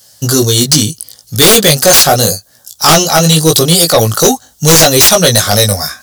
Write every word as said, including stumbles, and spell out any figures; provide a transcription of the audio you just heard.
गुबैयै दि बे बेंकआ सानो आं आंनि गथ'नि एकाउन्टखौ मोजाङै सामलायनो हानाय नङा